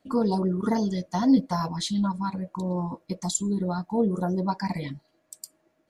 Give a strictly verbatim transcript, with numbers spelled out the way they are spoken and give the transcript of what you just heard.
lau lurraldetan eta Baxe Nafarreko eta Zuberoako lurralde bakarrean.